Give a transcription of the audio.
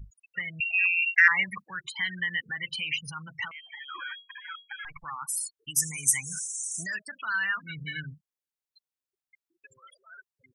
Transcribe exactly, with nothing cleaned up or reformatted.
been five or ten minute meditations on the pelvis. Like Ross, he's amazing. Note to file. Mm-hmm. There were a lot of things